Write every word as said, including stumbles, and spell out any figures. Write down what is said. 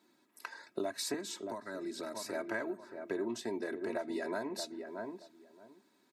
L'accés pot realitzar-se a peu per un sender per a vianants